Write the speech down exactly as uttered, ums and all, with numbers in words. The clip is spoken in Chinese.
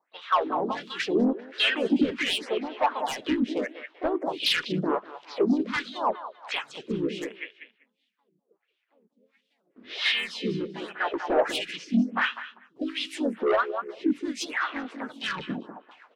括号毛妈一十五，水电水水的好玩故事，都可以收听到熊猫太后讲的故事。失去了美好的小孩的心吧，因为祖国是自己好想要的。